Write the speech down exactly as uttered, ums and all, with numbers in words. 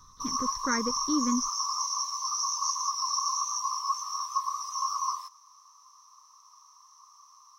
Can't describe it even.